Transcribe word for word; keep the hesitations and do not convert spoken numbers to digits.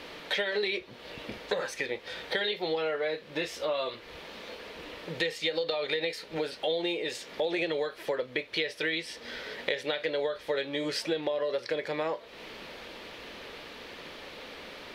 Currently, oh, excuse me. Currently, from what I read, this um, this Yellow Dog Linux was only is only gonna work for the big P S threes. It's not gonna work for the new slim model that's gonna come out.